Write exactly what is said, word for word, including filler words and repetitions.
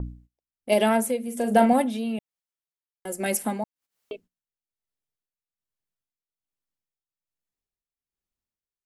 Eram as revistas da modinha, as mais famosas.